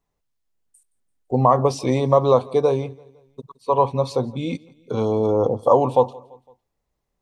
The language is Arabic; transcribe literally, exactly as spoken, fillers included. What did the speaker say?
يكون معاك بس ايه مبلغ كده ايه تقدر تتصرف نفسك بيه آه، في اول فتره.